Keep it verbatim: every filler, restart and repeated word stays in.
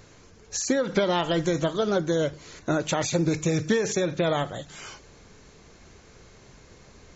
Сел перагай де дагына де чаршембе тепе сел перагай.